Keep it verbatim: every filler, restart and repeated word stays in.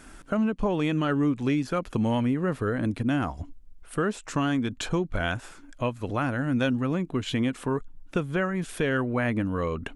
From Napoleon, my route leads up the Maumee River and canal, first trying the towpath of the latter and then relinquishing it for the very fair wagon road.